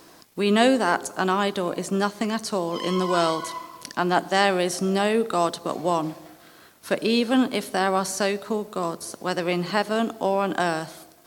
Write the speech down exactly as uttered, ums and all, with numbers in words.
We know that an idol is nothing at all in the world, and that there is no God but one. For even if there are so-called gods, whether in heaven or on earth,